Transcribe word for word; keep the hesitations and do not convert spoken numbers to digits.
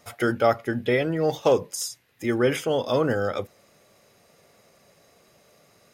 after Doctor Daniel Holtz, the original owner of